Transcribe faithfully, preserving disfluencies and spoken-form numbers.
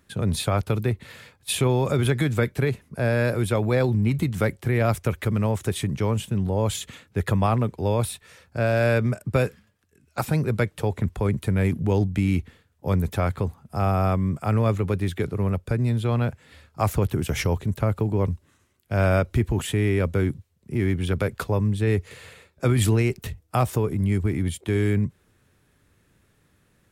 on Saturday. So it was a good victory. Uh, it was a well needed victory after coming off the St Johnstone loss, the Kilmarnock loss. Um, but I think the big talking point tonight will be on the tackle. Um, I know everybody's got their own opinions on it. I thought it was a shocking tackle, Gordon. Uh, people say about he was a bit clumsy. It was late. I thought he knew what he was doing.